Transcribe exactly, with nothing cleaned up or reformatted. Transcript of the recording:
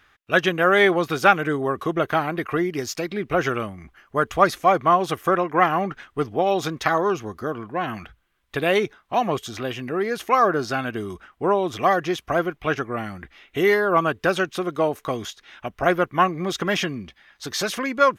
Legendary was the Xanadu where Kublai Khan decreed his stately pleasure dome, where twice five miles of fertile ground, with walls and towers, were girdled round. Today, almost as legendary is Florida's Xanadu, world's largest private pleasure ground. Here, on the deserts of the Gulf Coast, a private mountain was commissioned, successfully built